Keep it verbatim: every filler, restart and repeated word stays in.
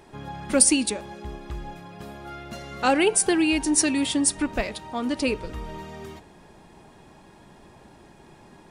Procedure. Arrange the reagent solutions prepared on the table.